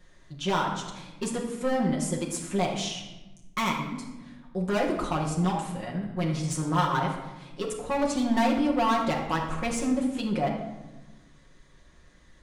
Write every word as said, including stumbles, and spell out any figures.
Judged is the firmness of its flesh, and, although the cod is not firm when it is alive, its quality may be arrived at by pressing the finger